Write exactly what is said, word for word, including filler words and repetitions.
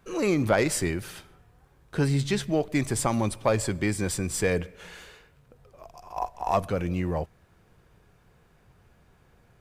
Really invasive, because he's just walked into someone's place of business and said, I've got a new role.